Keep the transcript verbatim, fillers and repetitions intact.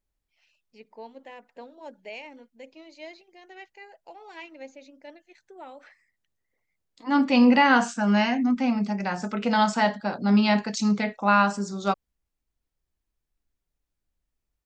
De como tá tão moderno, daqui uns dias a gincana vai ficar online, vai ser gincana virtual. Não tem graça, né? Não tem muita graça, porque na nossa época, na minha época tinha interclasses, os